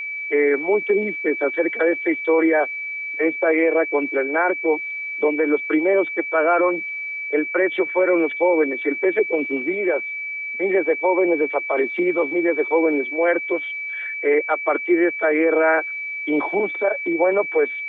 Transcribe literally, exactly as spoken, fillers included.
eh, muy tristes acerca de esta historia, de esta guerra contra el narco, donde los primeros que pagaron el precio fueron los jóvenes, y el precio con sus vidas, miles de jóvenes desaparecidos, miles de jóvenes muertos, eh, a partir de esta guerra injusta. Y bueno, pues